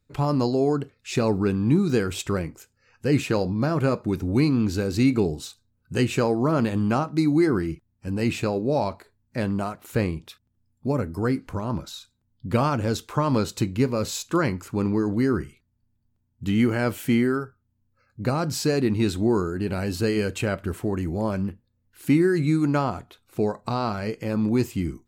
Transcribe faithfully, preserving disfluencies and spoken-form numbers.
upon the Lord shall renew their strength. They shall mount up with wings as eagles. They shall run and not be weary, and they shall walk and not faint. What a great promise. God has promised to give us strength when we're weary. Do you have fear? God said in His Word in Isaiah chapter forty-one, "Fear you not, for I am with you.